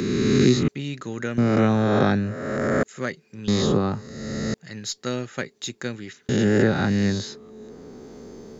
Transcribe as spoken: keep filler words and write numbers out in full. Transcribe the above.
Crispy Golden Brown Fried Mee Sua and Stir Fried Chicken with Ginger Onions.